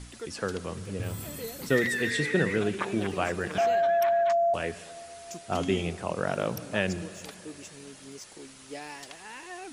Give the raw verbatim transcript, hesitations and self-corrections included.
he's heard of them, you know. So it's it's just been a really cool, vibrant life uh, being in Colorado. And